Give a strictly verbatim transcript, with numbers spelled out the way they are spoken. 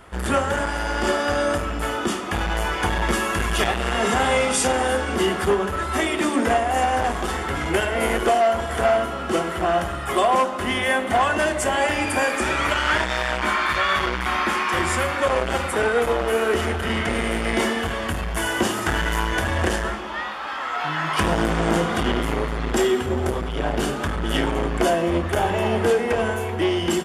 แค่ให้ฉันมีคนให้ดูแลในบางครั้งบางคราวก็เพียงพอและใจเธอจะรักใจฉันก็รักเธอเลยอยู่ดีแค่เพียงได้ห่วงใยอยู่ไกลๆก็ยังดี